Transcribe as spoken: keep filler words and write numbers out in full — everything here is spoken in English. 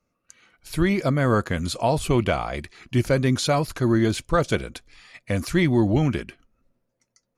Three Americans also died defending South Korea's president, and three were wounded.